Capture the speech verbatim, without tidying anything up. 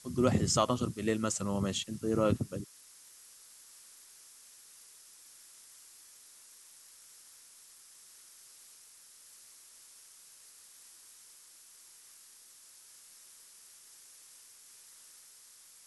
ممكن الواحد الساعة اتناشر بالليل مثلا وهو ماشي، انت ايه رأيك في البديل؟